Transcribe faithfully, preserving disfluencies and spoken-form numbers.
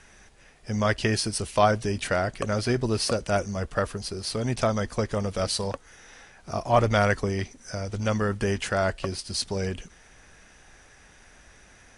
In my case, it's a five-day track, and I was able to set that in my preferences. So anytime I click on a vessel, uh, automatically uh, the number of day track is displayed.